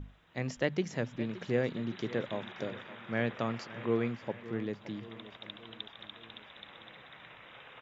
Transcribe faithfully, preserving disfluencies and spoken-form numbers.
And statics have been clear indicator of the marathon's growing popularity.